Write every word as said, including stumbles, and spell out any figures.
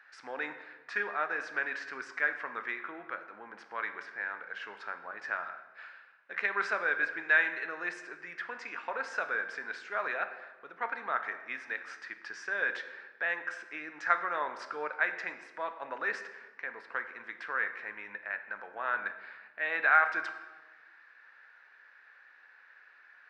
This morning, two others managed to escape from the vehicle, but the woman's body was found a short time later. The Canberra suburb has been named in a list of the twenty hottest suburbs in Australia, where the property market is next tipped to surge. Banks in Tuggeranong scored eighteenth spot on the list. Campbell's Creek in Victoria came in at number one. And after... T-